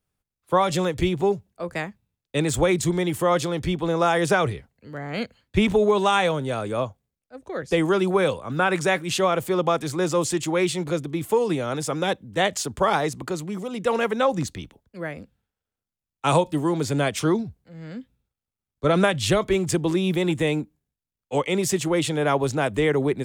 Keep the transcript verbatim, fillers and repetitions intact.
fraudulent people. Okay. And it's way too many fraudulent people and liars out here. Right. People will lie on y'all, y'all. Of course. They really will. I'm not exactly sure how to feel about this Lizzo situation because, to be fully honest, I'm not that surprised because we really don't ever know these people. Right. I hope the rumors are not true. Mm-hmm. But I'm not jumping to believe anything or any situation that I was not there to witness